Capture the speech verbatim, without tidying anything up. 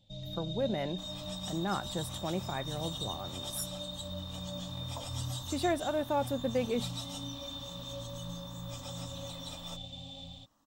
for women and not just twenty-five-year-old blondes. She shares other thoughts with the big issue.